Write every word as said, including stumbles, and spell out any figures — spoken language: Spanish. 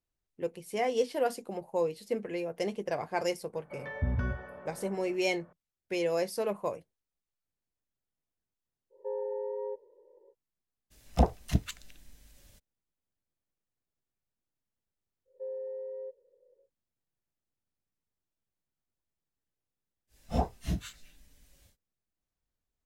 lo que sea, y ella lo hace como hobby. Yo siempre le digo, tenés que trabajar de eso porque lo haces muy bien, pero es solo hobby.